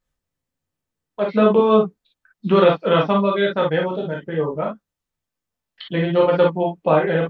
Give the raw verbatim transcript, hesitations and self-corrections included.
मतलब जो रस, रसम वगैरह सब है वो तो घर पे ही होगा, लेकिन जो मतलब वो पा-